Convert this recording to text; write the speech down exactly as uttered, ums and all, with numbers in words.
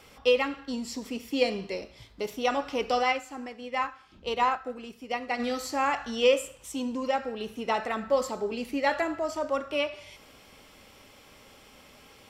eran insuficientes. Decíamos que todas esas medidas era publicidad engañosa y es sin duda publicidad tramposa. Publicidad tramposa porque